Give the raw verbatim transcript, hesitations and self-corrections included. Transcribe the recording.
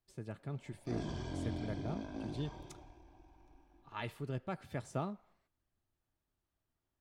C'est-à-dire quand tu fais cette blague-là, tu dis ah, il faudrait pas faire ça.